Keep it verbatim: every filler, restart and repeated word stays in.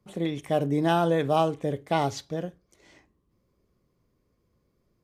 Il cardinale Walter Kasper